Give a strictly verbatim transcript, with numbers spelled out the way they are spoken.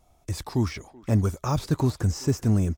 is crucial. And with obstacles consistently in